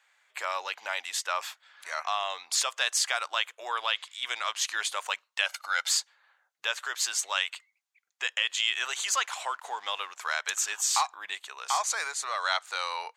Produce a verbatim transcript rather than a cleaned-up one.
uh, like nineties stuff. Yeah. Um, stuff that's got it like, or like even obscure stuff like Death Grips. Death Grips is like the edgy. It, like, he's like hardcore melded with rap. It's it's I'll, ridiculous. I'll say this about rap though.